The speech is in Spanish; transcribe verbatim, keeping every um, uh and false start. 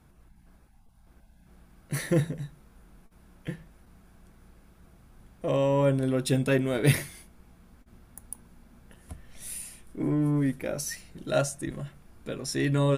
Oh, en el ochenta y nueve. Uy, casi. Lástima. Pero sí, no.